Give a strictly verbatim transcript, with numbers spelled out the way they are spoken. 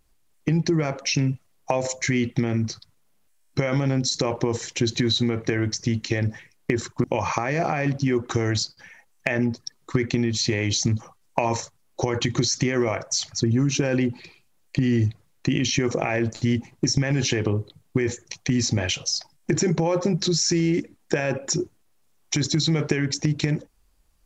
interruption of treatment, permanent stop of trastuzumab deruxtecan if or higher I L D occurs, and quick initiation of corticosteroids. So usually the, the issue of I L D is manageable with these measures. It's important to see that trastuzumab deruxtecan